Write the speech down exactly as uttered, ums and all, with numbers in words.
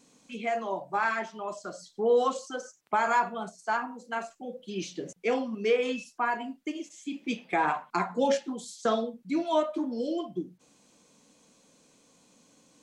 e renovar as nossas forças para avançarmos nas conquistas. É um mês para intensificar a construção de um outro mundo.